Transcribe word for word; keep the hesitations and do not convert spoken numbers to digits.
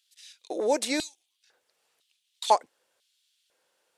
Would you... Car-